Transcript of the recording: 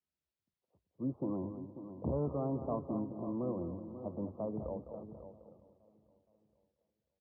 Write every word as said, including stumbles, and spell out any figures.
Recently, peregrine falcons and merlins have been sighted also.